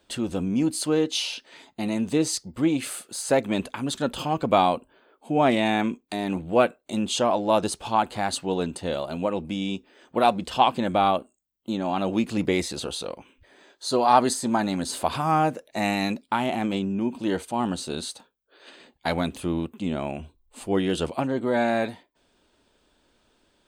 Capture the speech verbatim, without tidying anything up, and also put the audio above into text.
to the mute switch. And in this brief segment, I'm just going to talk about who I am and what, inshallah, this podcast will entail and what will be, what I'll be talking about, you know, on a weekly basis or so. So obviously my name is Fahad and I am a nuclear pharmacist. I went through, you know, four years of undergrad.